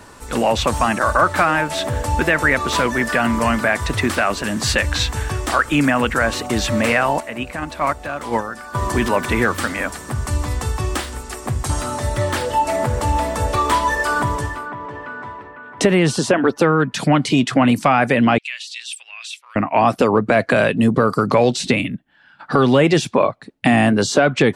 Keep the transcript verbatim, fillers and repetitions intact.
You'll also find our archives with every episode we've done going back to two thousand six. Our email address is mail at econtalk dot org. We'd love to hear from you. Today is December third, twenty twenty-five, and my guest is philosopher and author Rebecca Neuberger Goldstein. Her latest book and the subject